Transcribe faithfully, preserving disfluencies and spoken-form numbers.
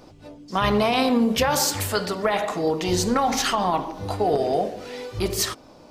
My name, just for the record, is not hardcore, it's